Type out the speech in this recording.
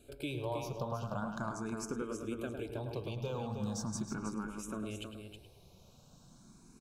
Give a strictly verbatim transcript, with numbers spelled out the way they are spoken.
Všetkých, volám sa Tomáš Bránka, z X T B vás vítam pri tomto videu. Dnes som si pre vás nachystal niečo.